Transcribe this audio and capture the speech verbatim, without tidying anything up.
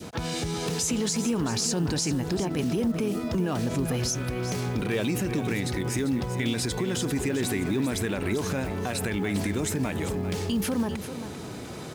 Si los idiomas son tu asignatura pendiente, no lo dudes. Realiza tu preinscripción en las escuelas oficiales de idiomas de La Rioja hasta el veintidós de mayo. Infórmate